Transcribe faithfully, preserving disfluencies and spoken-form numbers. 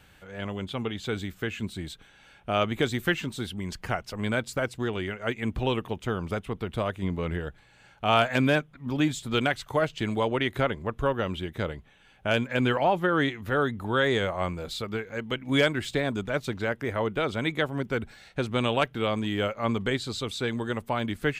Anna, when somebody says efficiencies, uh, because efficiencies means cuts. I mean, that's that's really, in political terms, that's what they're talking about here. Uh, and that leads to the next question, well, what are you cutting? What programs are you cutting? And and they're all very, very gray on this. So but we understand that that's exactly how it does. Any government that has been elected on the uh, on the basis of saying we're going to find efficiency